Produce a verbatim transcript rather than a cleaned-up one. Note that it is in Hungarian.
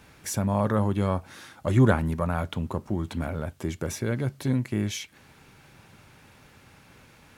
Hiszem arra, hogy a, a Jurányiban álltunk a pult mellett, és beszélgettünk, és